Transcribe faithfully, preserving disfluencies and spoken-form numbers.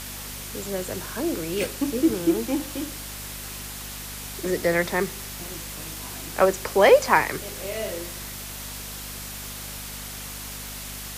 Susan knows I'm hungry. Mm-hmm. Is it dinner time? Oh, it's playtime. It is.